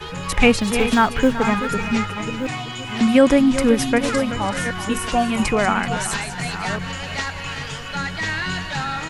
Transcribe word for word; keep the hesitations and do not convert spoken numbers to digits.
His patience was not proof against the sneak, and yielding to his first impulse, he sprang into her arms.